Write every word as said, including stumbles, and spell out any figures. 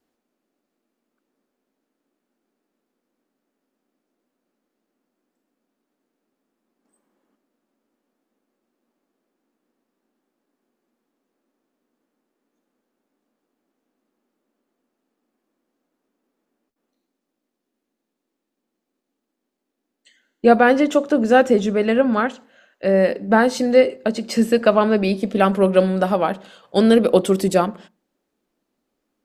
Ya bence çok da güzel tecrübelerim var. Ee, ben şimdi açıkçası kafamda bir iki plan programım daha var. Onları bir oturtacağım.